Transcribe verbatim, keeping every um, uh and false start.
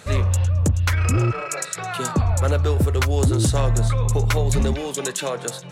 Yeah, man, I built for the wars and sagas. Put holes in the walls when they charge us.